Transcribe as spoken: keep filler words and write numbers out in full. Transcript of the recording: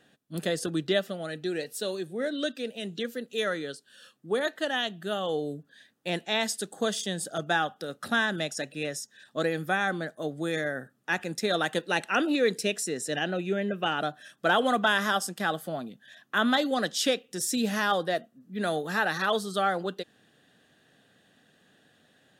Okay, so we definitely want to do that. So if we're looking in different areas, where could I go and ask the questions about the climax, I guess, or the environment of where I can tell, like, if, like I'm here in Texas and I know you're in Nevada, but I want to buy a house in California. I might want to check to see how that, you know, how the houses are and what they